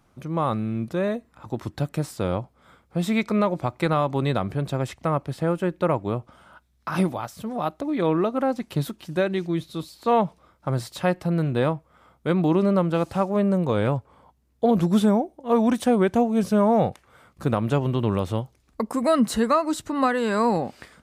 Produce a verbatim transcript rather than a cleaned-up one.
주면 안 돼? 하고 부탁했어요. 회식이 끝나고 밖에 나와보니 남편 차가 식당 앞에 세워져 있더라고요. 아이, 왔으면 왔다고 연락을 하지, 계속 기다리고 있었어? 하면서 차에 탔는데요. 웬 모르는 남자가 타고 있는 거예요. 어머, 누구세요? 아, 우리 차에 왜 타고 계세요? 그 남자분도 놀라서, 그건 제가 하고 싶은 말이에요.